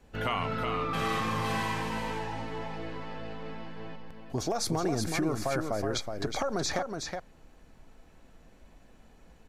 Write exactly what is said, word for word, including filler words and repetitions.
Com, com. With less money With less and fewer money firefighters, and fewer firefighters, departments have...